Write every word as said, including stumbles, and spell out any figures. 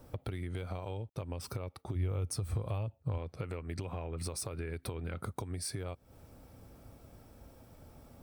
pri vé há ó, tam má skratku í é cé ef á, to je veľmi dlhá, ale v zásade je to nejaká komisia